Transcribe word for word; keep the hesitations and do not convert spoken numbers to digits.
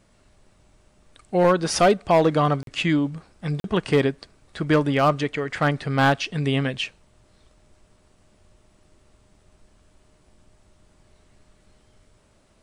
Or the side polygon of the cube and duplicate it to build the object you're trying to match in the image.